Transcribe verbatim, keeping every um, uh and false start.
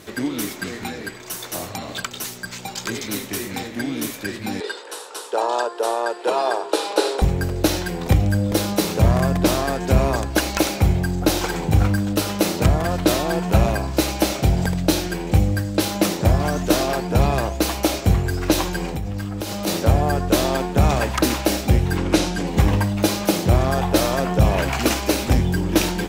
Du liebst mich nicht. Aha. Ich lieb dich nicht, du liebst dich nicht. Da, da, da. Da, da, da. Da, da, da. Da, da, da. Da, da, da. Ich lieb dich nicht, du liebst mich nicht. Da, da, da. Ich lieb dich nicht, du liebst mich